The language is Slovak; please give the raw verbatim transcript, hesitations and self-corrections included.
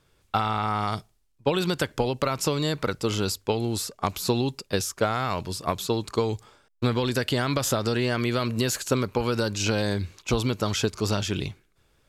A boli sme tak polopracovne, pretože spolu s Absolut bodka es ká alebo s Absolutkou sme boli takí ambasádori a my vám dnes chceme povedať, že čo sme tam všetko zažili.